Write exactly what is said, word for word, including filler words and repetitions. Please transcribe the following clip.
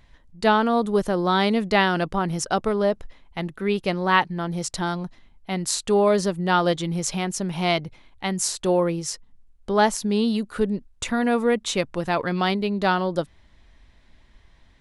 Donald, with a line of down upon his upper lip, and Greek and Latin on his tongue, and stores of knowledge in his handsome head, and stories. Bless me, you couldn't turn over a chip without reminding Donald of